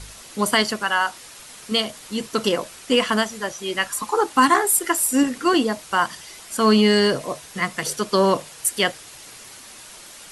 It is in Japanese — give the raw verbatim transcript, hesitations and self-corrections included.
もう最初からね、言っとけよっていう話だし、なんかそこのバランスがすごいやっぱ、そういう、おなんか人と付き合っ